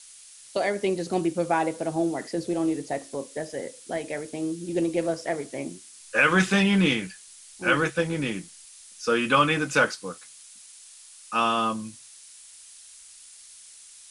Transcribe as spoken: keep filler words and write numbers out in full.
So everything just gonna be provided for the homework since we don't need a textbook. That's it. Like everything, you're gonna give us everything. Everything you need. Mm-hmm. Everything you need. So you don't need the textbook. Um,